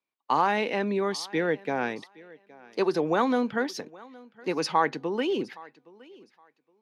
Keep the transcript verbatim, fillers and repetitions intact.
I am your spirit guide. It was a well-known person. It was hard to believe.